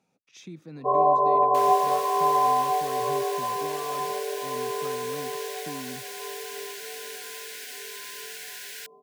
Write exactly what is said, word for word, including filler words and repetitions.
chief in the doomsday device dot com. That's where he hosts his blog, and you'll find links to